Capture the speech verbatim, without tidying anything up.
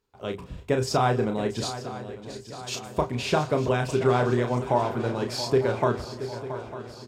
like get aside them and like just, like, just, just fucking shotgun blast the driver to get one car off and then like stick a hard